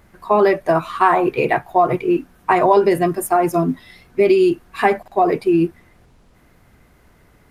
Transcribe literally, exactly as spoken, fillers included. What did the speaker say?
call it the high data quality. I always emphasize on very high quality